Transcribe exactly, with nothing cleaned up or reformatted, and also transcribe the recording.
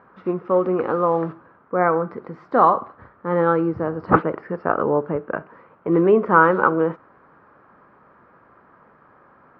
I've been folding it along where I want it to stop, and then I'll use that as a template to cut out the wallpaper. In the meantime, I'm going to